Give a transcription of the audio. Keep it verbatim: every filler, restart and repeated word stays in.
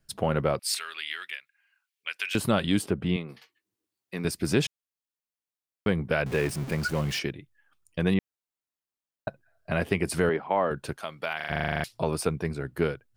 point about surly Jurgen. Like they're just not used to being in this position, having bad days and things going shitty. And then you, and I think it's very hard to come back. All of a sudden things are good.